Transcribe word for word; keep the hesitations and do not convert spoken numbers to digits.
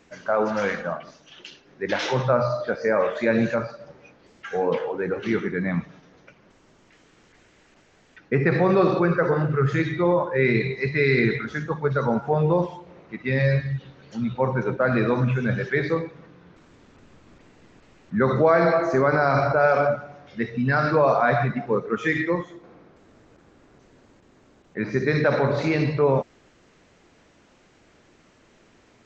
a cada una de las, de las costas, ya sea oceánicas o, o de los ríos que tenemos. Este fondo cuenta con un proyecto, eh, este proyecto cuenta con fondos que tienen un importe total de dos millones de pesos, lo cual se van a estar destinando a, a este tipo de proyectos. El setenta por ciento